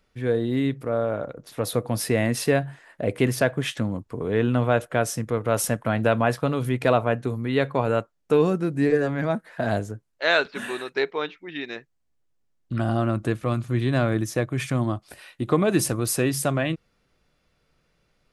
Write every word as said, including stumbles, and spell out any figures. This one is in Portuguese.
aí para para sua consciência é que ele se acostuma, pô. Ele não vai ficar assim para sempre, não. Ainda mais quando vi que ela vai dormir e acordar todo dia na mesma casa. É, tipo, não tem pra onde fugir, né? Não, não tem pra onde fugir, não. Ele se acostuma. E como eu disse, vocês também